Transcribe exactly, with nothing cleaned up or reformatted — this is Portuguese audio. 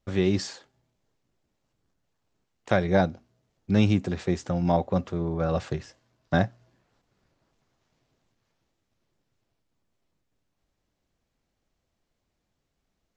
Ver isso, tá ligado? Nem Hitler fez tão mal quanto ela fez, né?